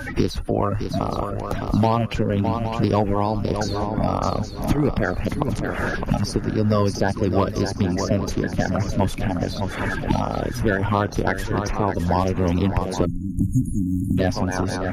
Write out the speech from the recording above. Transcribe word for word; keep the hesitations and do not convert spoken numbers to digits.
is for uh, monitoring the overall mix uh, through a pair of headphones, uh, so that you'll know exactly what is being sent to your camera. Most cameras, uh, it's very hard to actually tell the monitoring inputs of the essences.